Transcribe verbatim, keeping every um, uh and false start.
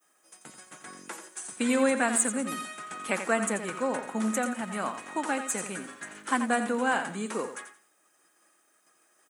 브이오에이 방송은 객관적이고 공정하며 포괄적인 한반도와 미국,